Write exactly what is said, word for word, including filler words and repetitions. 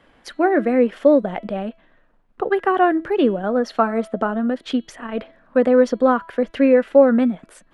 were very full that day, but we got on pretty well as far as the bottom of Cheapside, where there was a block for three or four minutes.